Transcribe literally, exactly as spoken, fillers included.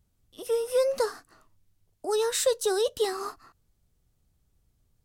晕晕的，我要睡久一点哦。